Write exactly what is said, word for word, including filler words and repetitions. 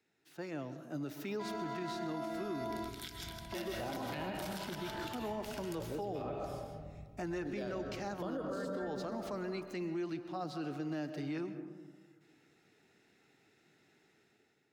fail and the fields produce no food, then that should be cut off from the fold, and there'd be no cattle in the stalls. I don't find anything really positive in that, do you?